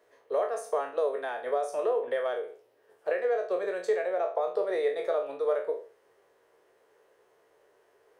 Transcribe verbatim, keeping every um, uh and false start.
Lotus పాండ్లో ఉన్న నివాసంలో ఉండేవారు. రెండు వేల తొమ్మిది నుంచి రెండు వేల పంతొమ్మిది ఎన్నికల ముందు వరకు